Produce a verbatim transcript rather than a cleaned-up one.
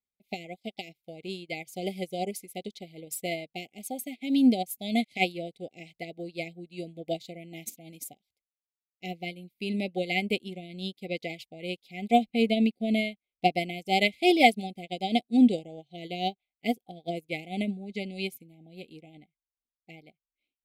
فراخ غفاری در سال هزار و سیصد و چهل و سه بر اساس همین داستان خیاط و اهدب و یهودی و مباشر و نصرانی ساخت. اولین فیلم بلند ایرانی که به جشنواره کن راه پیدا میکنه و به نظر خیلی از منتقدان اون دوره و حالا از آغازگران موج نوی سینمای ایرانه. بله،